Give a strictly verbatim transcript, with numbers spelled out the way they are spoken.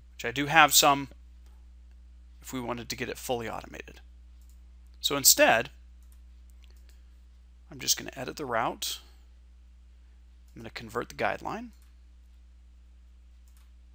which I do have some if we wanted to get it fully automated. So instead, I'm just going to edit the route. I'm going to convert the guideline.